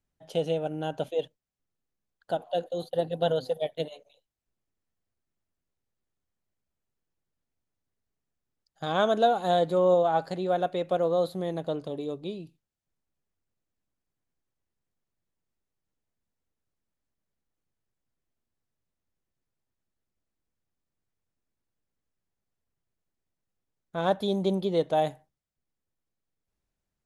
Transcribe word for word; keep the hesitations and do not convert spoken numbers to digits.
अच्छे से, वरना तो फिर कब तक दूसरे के भरोसे बैठे रहेंगे। हाँ मतलब अ, जो आखिरी वाला पेपर होगा उसमें नकल थोड़ी होगी। हाँ, तीन दिन की देता है।